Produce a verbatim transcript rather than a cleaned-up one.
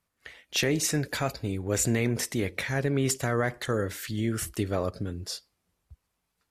Jason Kotny was named the Academy's Director of Youth Development.